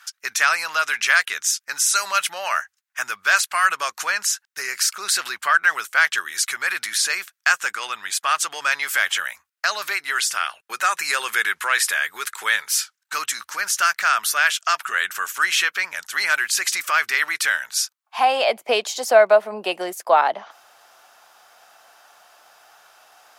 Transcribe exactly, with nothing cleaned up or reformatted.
Italian leather jackets, and so much more. And the best part about Quince, they exclusively partner with factories committed to safe, ethical, and responsible manufacturing. Elevate your style without the elevated price tag with Quince. Go to quince.com slash upgrade for free shipping and three sixty-five day returns. Hey, it's Paige DeSorbo from Giggly Squad.